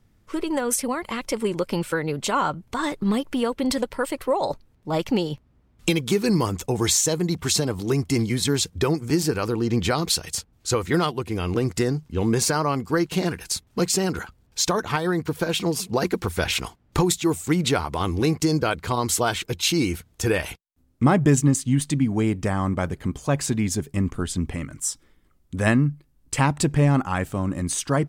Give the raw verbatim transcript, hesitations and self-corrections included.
including those who aren't actively looking for a new job, but might be open to the perfect role, like me. In a given month, over seventy percent of LinkedIn users don't visit other leading job sites. So if you're not looking on LinkedIn, you'll miss out on great candidates, like Sandra. Start hiring professionals like a professional. Post your free job on linkedin.com slash achieve today. My business used to be weighed down by the complexities of in-person payments. Then, Tap to Pay on iPhone and Stripe